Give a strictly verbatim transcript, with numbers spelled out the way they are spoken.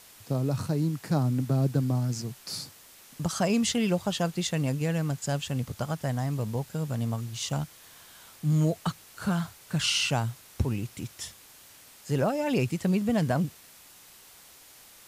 על החיים כאן, באדמה הזאת. בחיים שלי לא חשבתי שאני אגיע למצב שאני פותחת את העיניים בבוקר ואני מרגישה מועקה קשה פוליטית. זה לא היה לי, הייתי תמיד בן אדם